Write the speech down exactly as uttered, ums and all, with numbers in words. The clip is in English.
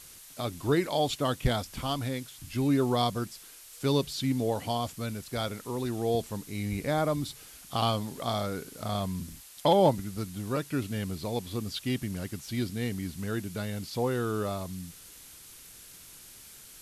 a great all-star cast. Tom Hanks, Julia Roberts, Philip Seymour Hoffman. It's got an early role from Amy Adams. Um, uh, um, oh, the director's name is all of a sudden escaping me. I could see his name. He's married to Diane Sawyer. Um,